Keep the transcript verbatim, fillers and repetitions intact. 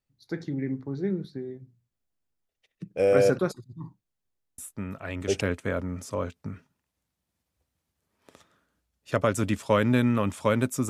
C'est toi qui voulais me poser ou c'est. Oder ist Äh, ja toi, c'est toi. eingestellt werden sollten. Ich habe also die Freundinnen und Freunde zusammen